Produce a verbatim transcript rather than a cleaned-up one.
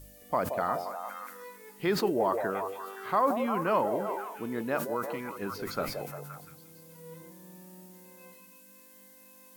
podcast. Hazel Walker, how do you know when your networking is successful?